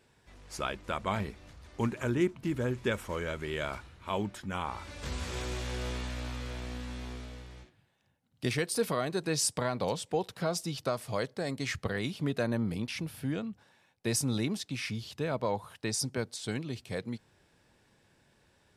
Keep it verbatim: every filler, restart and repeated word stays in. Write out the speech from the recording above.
Seid dabei und erlebt die Welt der Feuerwehr hautnah. Geschätzte Freunde des Brandaus-Podcasts, ich darf heute ein Gespräch mit einem Menschen führen, dessen Lebensgeschichte, aber auch dessen Persönlichkeit mich